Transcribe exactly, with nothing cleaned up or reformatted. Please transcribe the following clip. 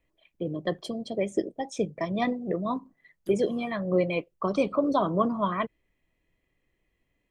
để mà tập trung cho cái sự phát triển cá nhân, đúng không? Ví Đúng dụ rồi. như là người này có thể không giỏi môn hóa